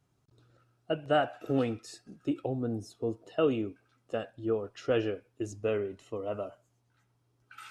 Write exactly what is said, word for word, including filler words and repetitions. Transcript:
At that point, the omens will tell you that your treasure is buried forever.